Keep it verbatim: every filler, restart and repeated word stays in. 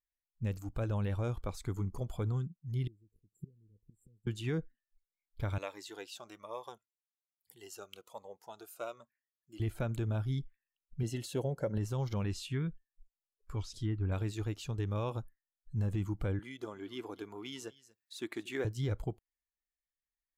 N'êtes-vous pas dans l'erreur parce que vous ne comprenez ni les Écritures ni la puissance de Dieu? Car à la résurrection des morts, les hommes ne prendront point de femmes, ni les femmes de mari, mais ils seront comme les anges dans les cieux. Pour ce qui est de la résurrection des morts, n'avez-vous pas lu dans le livre de Moïse ce que Dieu a dit à propos